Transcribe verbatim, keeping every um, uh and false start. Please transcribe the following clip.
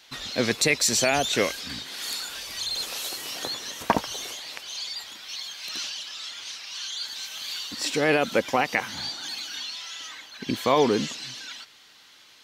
of a Texas Hardshot. Straight up the clacker. He folded.